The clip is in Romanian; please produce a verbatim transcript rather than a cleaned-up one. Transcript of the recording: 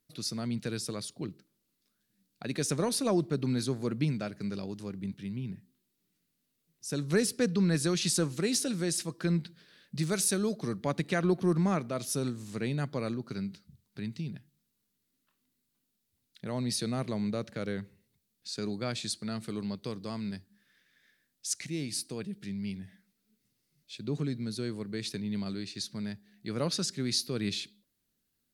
să n-am interes să-L ascult. Adică să vreau să-L aud pe Dumnezeu vorbind, dar când îl aud vorbind prin mine. Să-L vezi pe Dumnezeu și să vrei să-L vezi făcând diverse lucruri, poate chiar lucruri mari, dar să-L vrei neapărat lucrând prin tine. Era un misionar la un moment dat care se ruga și spunea în felul următor: Doamne, scrie istorie prin mine. Și Duhul lui Dumnezeu îi vorbește în inima lui și spune: eu vreau să scriu istorie și